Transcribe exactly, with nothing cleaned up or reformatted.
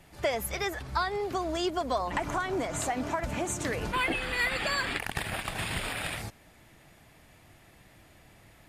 This, it is unbelievable. I climbed this. I'm part of history. Morning, America!